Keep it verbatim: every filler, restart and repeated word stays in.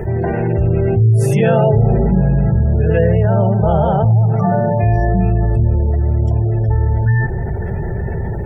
Si aún le amas.